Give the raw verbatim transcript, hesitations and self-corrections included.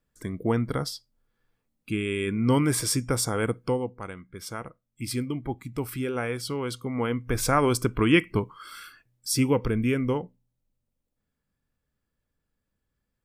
te encuentras, que no necesitas saber todo para empezar, y siendo un poquito fiel a eso es como he empezado este proyecto. Sigo aprendiendo.